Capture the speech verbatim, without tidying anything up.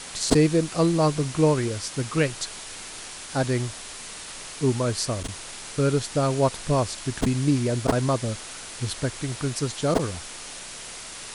save in Allah the Glorious, the Great, adding, O my son, heardest thou what passed between me and thy mother respecting Princess Jauharah?